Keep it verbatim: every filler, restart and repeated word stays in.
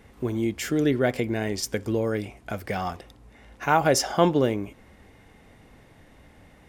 when you truly recognize the glory of God. How has humbling